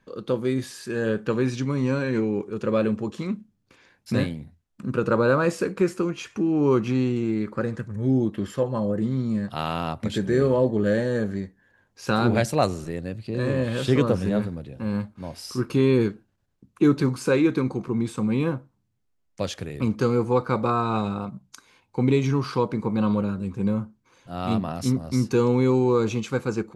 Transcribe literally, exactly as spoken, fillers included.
Talvez, é, talvez de manhã eu, eu trabalhe um pouquinho, né? Sim. Pra trabalhar, mas é questão tipo de quarenta minutos, só uma horinha, Ah, pode entendeu? crer. Algo leve, O sabe? resto é lazer, né? Porque É, é só chega também, Ave lazer. Maria. É. Nossa, Porque eu tenho que sair, eu tenho um compromisso amanhã, pode crer. então eu vou acabar. Combinei de ir no shopping com a minha namorada, entendeu? Ah, En- massa, en- massa. Então eu, a gente vai fazer